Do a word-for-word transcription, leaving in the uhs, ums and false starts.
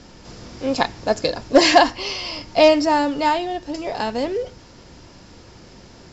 Okay, that's good enough. And um, now you're going to put in your oven.